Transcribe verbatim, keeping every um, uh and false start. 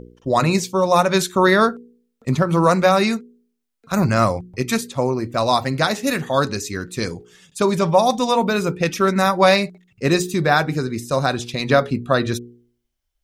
twenties for a lot of his career in terms of run value. I don't know. It just totally fell off. And guys hit it hard this year too. So he's evolved a little bit as a pitcher in that way. It is too bad because if he still had his changeup, he'd probably just